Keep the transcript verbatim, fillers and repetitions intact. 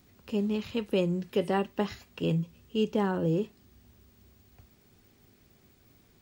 cyn i chi fynd gyda'r bechgyn i dalu.